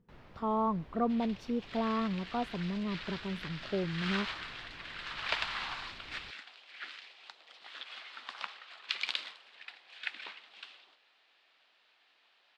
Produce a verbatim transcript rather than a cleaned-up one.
ทองกรมบัญชีกลางแล้วก็สำนักงานประกันสังคมนะคะ